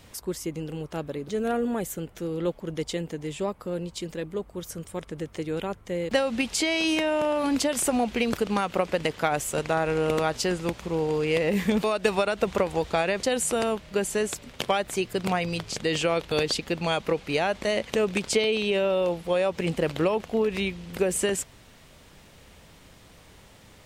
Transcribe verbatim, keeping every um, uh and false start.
excursie din drumul taberei. În general nu mai sunt locuri decente de joacă, nici între blocuri, sunt foarte deteriorate. De obicei încerc să mă plimb cât mai aproape de casă, dar acest lucru e o adevărată provocare. Încerc să găsesc spații cât mai mici de joacă și cât mai apropiate. De obicei o iau printre blocuri, găsesc